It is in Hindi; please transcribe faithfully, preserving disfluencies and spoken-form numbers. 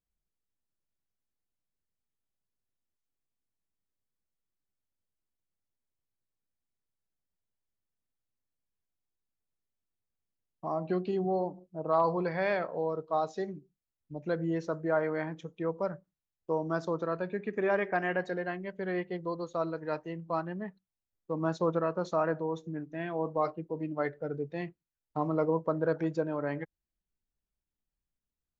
हाँ क्योंकि वो राहुल है और कासिम, मतलब ये सब भी आए हुए हैं छुट्टियों पर। तो मैं सोच रहा था, क्योंकि फिर यार ये कनाडा चले जाएंगे, फिर एक एक दो दो साल लग जाते हैं इनको आने में। तो मैं सोच रहा था सारे दोस्त मिलते हैं और बाकी को भी इनवाइट कर देते हैं। हम लगभग पंद्रह बीस जने हो रहेंगे।